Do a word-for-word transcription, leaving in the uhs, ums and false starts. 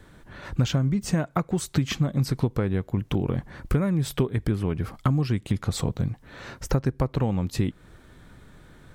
Наша амбіція – акустична енциклопедія культури, принаймні сто епізодів, а може й кілька сотень. Стати патроном цієї